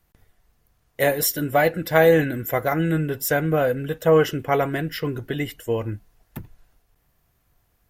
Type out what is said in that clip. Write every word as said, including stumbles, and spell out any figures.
Er ist in weiten Teilen im vergangenen Dezember im litauischen Parlament schon gebilligt worden.